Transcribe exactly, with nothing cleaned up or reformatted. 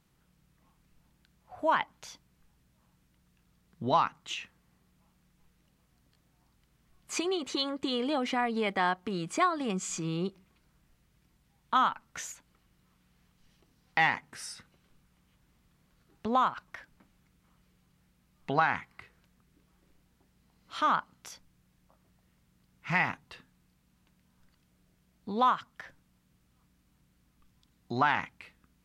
What? Watch. 请你听第六十二页的比较练习。Ox. X. Block. Black. Hot. Hat. Lock. Lack.